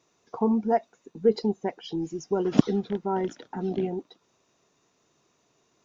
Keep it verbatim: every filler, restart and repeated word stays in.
Complex written sections as well as improvised ambient.